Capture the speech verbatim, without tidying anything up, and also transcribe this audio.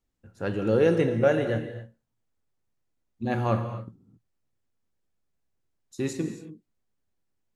O sea, yo le doy el dinero a él y ya. Mejor. Sí, sí.